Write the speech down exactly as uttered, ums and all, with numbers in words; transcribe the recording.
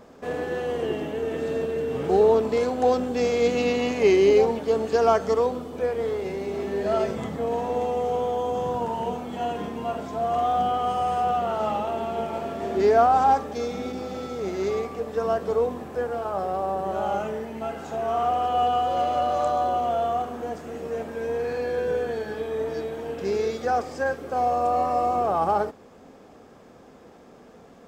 Bundi bundi ujam salah kerumperi ya ijo yang marsa ya ki kim salah kerumpera yang marsa desile ki ya seta